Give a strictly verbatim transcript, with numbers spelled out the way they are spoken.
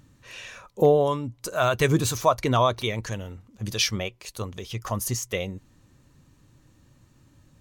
Und äh, der würde sofort genau erklären können, wie das schmeckt und welche Konsistenz.